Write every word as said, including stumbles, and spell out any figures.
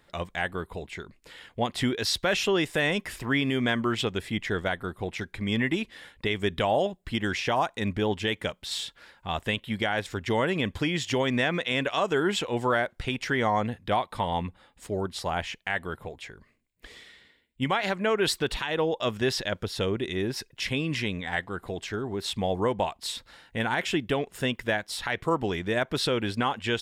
of Agriculture. Want to especially thank three new members of the Future of Agriculture community, David Dahl, Peter Schott, and Bill Jacobs. Uh, thank you guys for joining, and please join them and others over at patreon.com forward slash agriculture. You might have noticed the title of this episode is Changing Agriculture with Small Robots. And I actually don't think that's hyperbole. The episode is not just